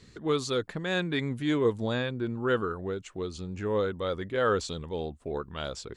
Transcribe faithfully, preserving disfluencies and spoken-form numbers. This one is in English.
It was a commanding view of land and river which was enjoyed by the garrison of Old Fort Massac.